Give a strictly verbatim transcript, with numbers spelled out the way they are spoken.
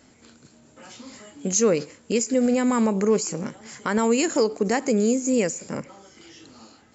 джой если у меня мама бросила она уехала куда то неизвестно